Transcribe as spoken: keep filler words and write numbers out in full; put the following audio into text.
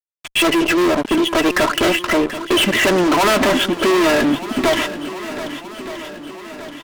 j'avais joué en soliste avec orchestre et, et je me suis mis une grande intensité euh, dans